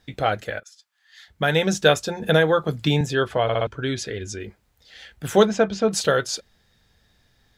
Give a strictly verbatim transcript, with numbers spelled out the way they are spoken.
Podcast. My name is Dustin, and I work with Dean Zierfaw to produce A to Z. Before this episode starts,